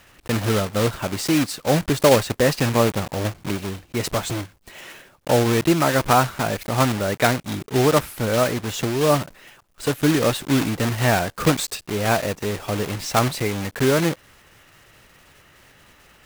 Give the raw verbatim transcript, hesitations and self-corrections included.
Den hedder Hvad har vi set? Og består af Sebastian Wolter og Mikkel Jespersen. Og øh, det makkerpar har efterhånden været i gang i otteogfyrre episoder. Selvfølgelig også ud i den her kunst, det er at øh, holde en samtale kørende.